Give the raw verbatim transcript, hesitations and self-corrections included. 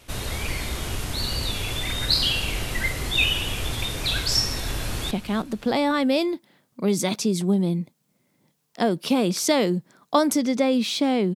Check out the play I'm in, Rossetti's Women. Okay, so on to today's show.